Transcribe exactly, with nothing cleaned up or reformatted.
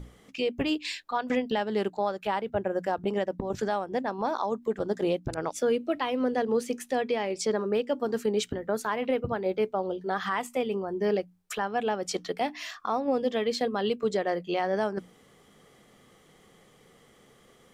எப்படி confident level இருக்கும் அதை கேரி பண்றதுக்கு அப்படிங்கறத பொறுத்து தான் வந்து நம்ம அவுட்புட் வந்து கிரியேட் பண்ணணும். ஸோ இப்போ டைம் வந்து ஆல்மோஸ்ட் சிக்ஸ் தேர்ட்டி ஆயிடுச்சு. நம்ம மேக்கப் வந்து ஃபினிஷ் பண்ணிட்டோம். சாரி ட்ரைப் பண்ணிட்டு இப்போ அவங்களுக்கு நான் ஹேர் ஸ்டைலிங் வந்து லைக் ஃப்ளவர்லாம் வச்சிட்டு இருக்கேன். அவங்க வந்து ட்ரெடிஷனல் மல்லிப்பூ ஜடை இருக்கு இல்லையா, அதை தான் வந்து